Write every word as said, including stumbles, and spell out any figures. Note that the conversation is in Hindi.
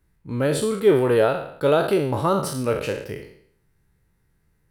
मैसूर के वोडेयार कला के महान संरक्षक थे।